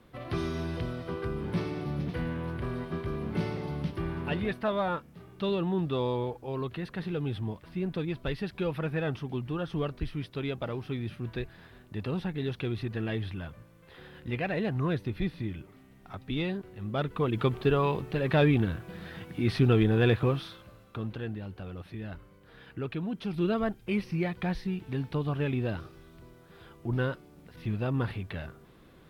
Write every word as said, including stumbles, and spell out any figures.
Allí estaba todo el mundo, o lo que es casi lo mismo, ciento diez países que ofrecerán su cultura, su arte y su historia para uso y disfrute de todos aquellos que visiten la isla. Llegar a ella no es difícil, a pie, en barco, helicóptero, telecabina, y si uno viene de lejos, con tren de alta velocidad. Lo que muchos dudaban es ya casi del todo realidad. Una ciudad mágica.